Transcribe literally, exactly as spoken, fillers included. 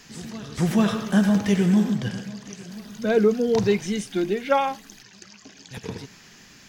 Pouvoir inventer le monde. Mais le monde existe déjà.